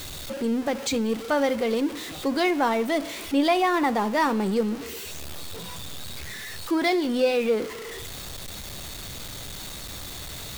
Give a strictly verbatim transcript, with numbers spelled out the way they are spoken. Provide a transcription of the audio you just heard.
பின்பற்றி நிற்பவர்களின் புகழ்வாழ்வு நிலையானதாக அமையும். குறள் ஏழு.